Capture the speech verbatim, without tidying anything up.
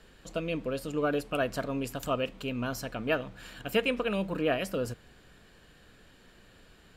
También por estos lugares para echarle un vistazo a ver qué más ha cambiado. Hacía tiempo que no ocurría esto desde